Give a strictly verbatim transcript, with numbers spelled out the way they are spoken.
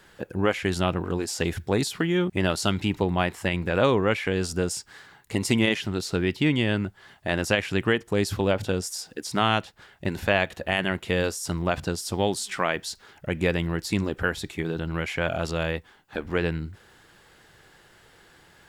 Russia is not a really safe place for you. You know, some people might think that, oh, Russia is this continuation of the Soviet Union, and it's actually a great place for leftists. It's not. In fact, anarchists and leftists of all stripes are getting routinely persecuted in Russia, as I have written.